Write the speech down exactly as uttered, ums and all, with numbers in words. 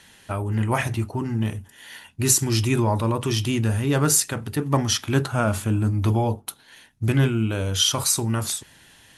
او ان الواحد يكون جسمه جديد وعضلاته جديدة. هي بس كانت بتبقى مشكلتها في الانضباط بين ال- الشخص ونفسه.